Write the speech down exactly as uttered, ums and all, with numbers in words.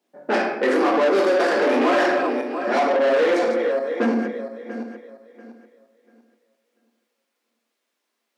Eso me acuerdo que hasta que me muera, no me muera. No, pero de eso,